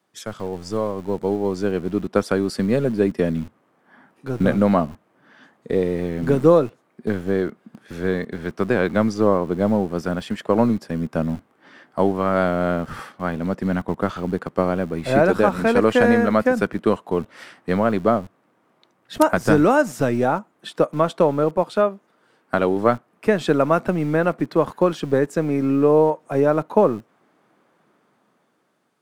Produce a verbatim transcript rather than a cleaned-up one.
שחרוב זוהר, גוב, אהובה עוזריה ודודו טסה היו עושים ילד, זה הייתי אני. גדול. נאמר. גדול. ואתה יודע, גם זוהר וגם אהובה, זה אנשים שכבר לא נמצאים איתנו. אהובה, וואי, למדתי ממנה כל כך הרבה כפר עליה באישית, אתה יודע, שלוש שנים למדתי את הפיתוח קול. היא אמרה לי, בר. שמע, זה לא הזיה, מה שאתה אומר פה עכשיו? על אהובה? כן, שלמדת ממנה פיתוח קול, שבעצם היא לא היה לה קול.